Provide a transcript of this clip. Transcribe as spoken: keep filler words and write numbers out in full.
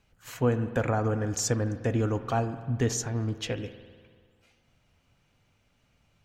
Fue enterrado en el cementerio local de San Michele.